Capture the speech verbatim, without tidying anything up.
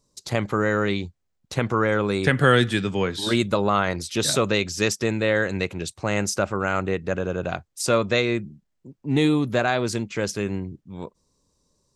temporary, temporarily, temporarily do the voice, read the lines, just yeah. so they exist in there and they can just plan stuff around it. Da da da da da. So they knew that I was interested in